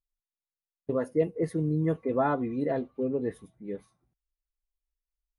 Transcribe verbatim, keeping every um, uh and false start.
Sebastián es un niño que va a vivir al pueblo de sus tíos.